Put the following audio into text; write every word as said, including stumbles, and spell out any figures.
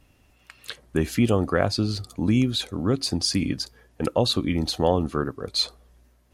They feed on grasses, leaves, roots and seeds, and also eating small invertebrates.